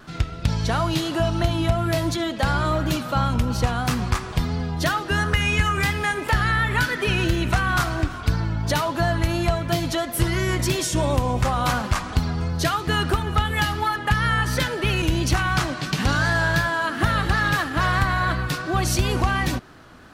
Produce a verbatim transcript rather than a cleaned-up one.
找一个没有人知道的方向，找个没有人能打扰的地方，找个理由对着自己说话，找个空房让我大声地唱，哈哈哈哈，我喜欢。